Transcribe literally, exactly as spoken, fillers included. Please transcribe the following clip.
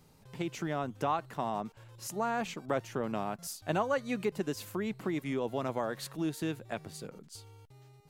patreon.com slash retronauts, and I'll let you get to this free preview of one of our exclusive episodes.